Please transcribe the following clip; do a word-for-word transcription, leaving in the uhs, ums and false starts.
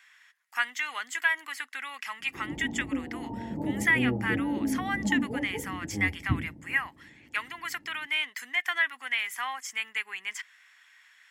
광주 원주 간 고속도로 경기 광주 쪽으로도 공사 여파로 서원주 부근에서 지나기가 어렵고요. 영동고속도로는 둔내터널 부근에서 진행되고 있는 차...